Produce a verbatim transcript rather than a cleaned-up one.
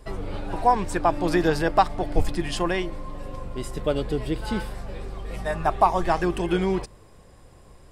Pourquoi on ne s'est pas posé dans un parc pour profiter du soleil? Mais c'était pas notre objectif. Et ben, on n'a pas regardé autour de nous.